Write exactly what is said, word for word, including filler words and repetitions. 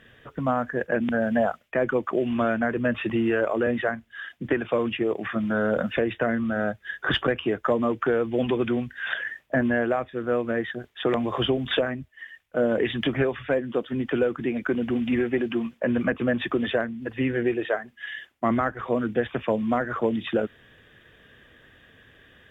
te maken. En uh, nou ja, kijk ook om uh, naar de mensen die uh, alleen zijn. Een telefoontje of een, uh, een FaceTime uh, gesprekje kan ook uh, wonderen doen. En uh, laten we wel wezen, zolang we gezond zijn, uh, is het natuurlijk heel vervelend dat we niet de leuke dingen kunnen doen die we willen doen. En de, met de mensen kunnen zijn met wie we willen zijn. Maar maak er gewoon het beste van. Maak er gewoon iets leuks.